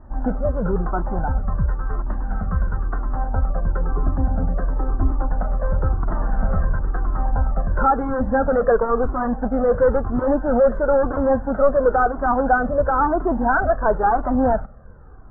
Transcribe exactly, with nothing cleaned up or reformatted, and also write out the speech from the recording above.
कितने की दूरी पर क्यों ना। खादी योजना को लेकर कांग्रेस और एनसीपी में क्रेडिट लेने की होड़ शुरू हो गई है। सूत्रों के मुताबिक राहुल गांधी ने कहा है कि ध्यान रखा जाए कहीं